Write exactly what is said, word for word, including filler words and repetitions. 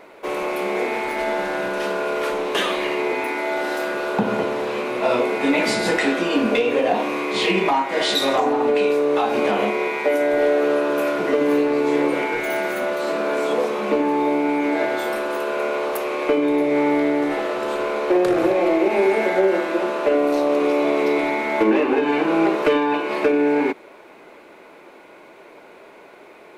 Uh, the next is a Kriti in Begada, Sri Mata Shivaramamke Aditaram.